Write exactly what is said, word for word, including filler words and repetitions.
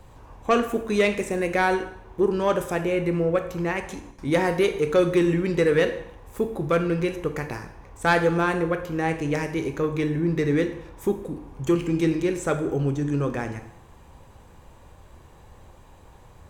hol fukkiyanke Sénégal ɓurnoɗo fadede mo wattinaki yahde e kawgel windere wel fukku bandugel to Qatar. Sadio Mané wattinaki yahde e kawgel windere wel fukku jontugel ngel sabu omo jogino gañal.